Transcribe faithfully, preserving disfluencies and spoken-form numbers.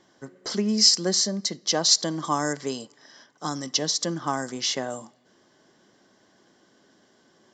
Please listen to Justin Harvey on The Justin Harvey Show.